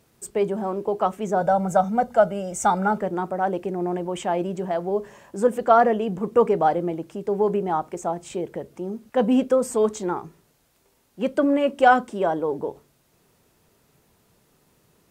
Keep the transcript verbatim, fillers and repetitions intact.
उस पर जो है उनको काफ़ी ज़्यादा मज़ाहमत का भी सामना करना पड़ा, लेकिन उन्होंने वो शायरी जो है वो जुल्फ़िकार अली भुट्टो के बारे में लिखी, तो वो भी मैं आपके साथ शेयर करती हूँ। कभी तो सोचना ये तुमने क्या किया लोगों,